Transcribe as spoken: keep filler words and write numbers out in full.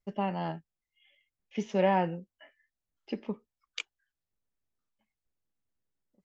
Você tá na fissurado? Tipo,